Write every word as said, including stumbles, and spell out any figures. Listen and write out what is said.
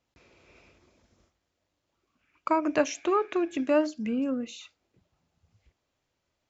когда что то у тебя сбилось